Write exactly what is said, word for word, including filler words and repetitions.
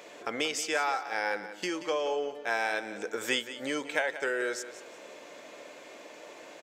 Amicia and Hugo and the new characters